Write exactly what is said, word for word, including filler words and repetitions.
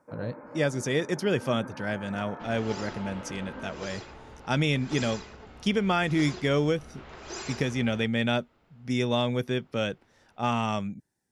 All right. Yeah, I was gonna say it's really fun at the drive-in. I I would recommend seeing it that way. I mean, you know, keep in mind who you go with because you know they may not be along with it, but um,